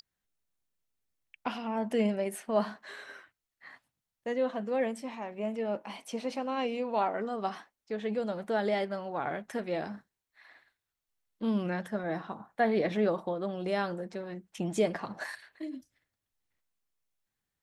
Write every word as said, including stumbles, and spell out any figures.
啊，对，没错。那就很多人去海边就，哎，其实相当于玩儿了吧，就是又能锻炼，又能玩儿，特别，嗯，那特别好。但是也是有活动量的，就挺健康。